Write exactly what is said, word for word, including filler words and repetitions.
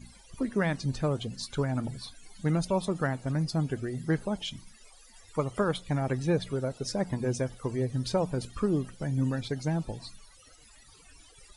If we grant intelligence to animals, we must also grant them in some degree reflection, for the first cannot exist without the second, as F. Cuvier himself has proved by numerous examples.